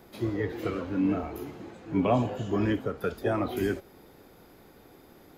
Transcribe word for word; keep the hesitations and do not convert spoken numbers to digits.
Chi extra della Blanco Bonica Tatiana